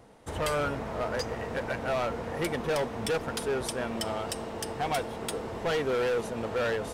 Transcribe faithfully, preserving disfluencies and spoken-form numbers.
Turn, uh, uh, he can tell differences in uh, how much play there is in the various